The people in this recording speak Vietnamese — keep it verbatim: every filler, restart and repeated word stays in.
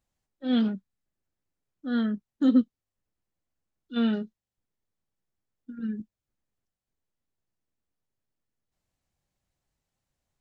Ừ. Ừ. Ừ. Ừ.